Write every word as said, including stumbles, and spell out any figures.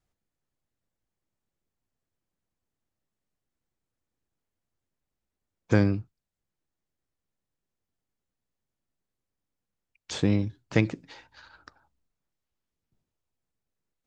Tem, sim, tem que,